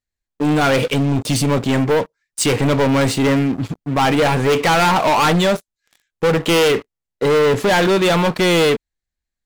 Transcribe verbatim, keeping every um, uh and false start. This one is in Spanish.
una vez en muchísimo tiempo, si es que no podemos decir en varias décadas o años, porque eh, fue algo, digamos, que